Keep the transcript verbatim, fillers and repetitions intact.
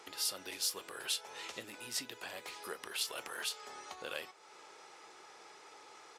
into Sunday slippers and the easy-to-pack gripper slippers that I